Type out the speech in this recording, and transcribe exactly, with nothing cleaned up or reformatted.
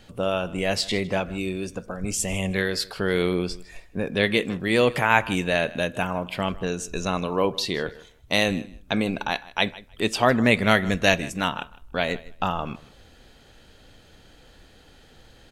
The the S J Ws, the Bernie Sanders crews, they're getting real cocky that, that Donald Trump is, is on the ropes here. And, I mean, I, I it's hard to make an argument that he's not, right? Um,